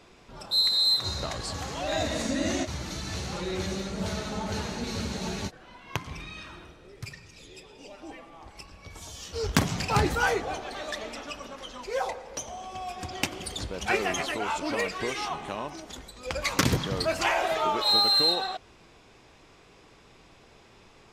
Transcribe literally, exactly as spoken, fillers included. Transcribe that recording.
Does. Spencer is forced to try and push and can't. Go the width of the court.